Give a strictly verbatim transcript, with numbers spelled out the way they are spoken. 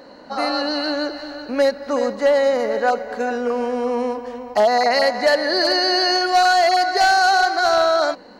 दिल में तुझे रख लूं ऐ जलवाए जाना।